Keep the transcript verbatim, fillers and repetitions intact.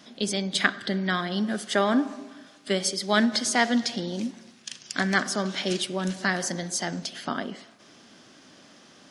is in chapter nine of John, verses one to seventeen, and that's on page one thousand seventy-five.